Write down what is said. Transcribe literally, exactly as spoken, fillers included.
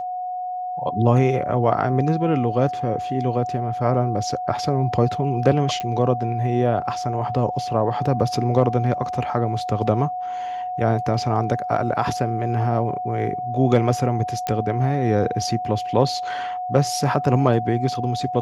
والله هو بالنسبة للغات ففي لغات ياما فعلا، بس أحسن من بايثون ده اللي مش لمجرد إن هي أحسن واحدة وأسرع واحدة، بس لمجرد إن هي أكتر حاجة مستخدمة. يعني أنت مثلا عندك أقل أحسن منها وجوجل مثلا بتستخدمها هي سي بلس بلس. بس حتى لما بييجوا يستخدموا سي